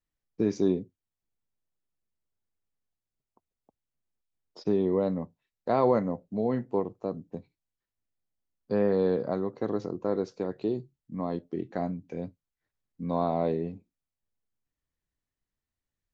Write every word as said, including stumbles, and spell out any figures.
Sí, sí, sí, bueno. Ah, bueno, muy importante. Eh, algo que resaltar es que aquí no hay picante, no hay...